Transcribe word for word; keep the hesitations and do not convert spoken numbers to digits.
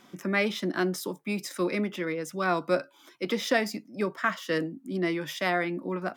information and sort of beautiful imagery as well. But it just shows you your passion, you know, you're sharing all of that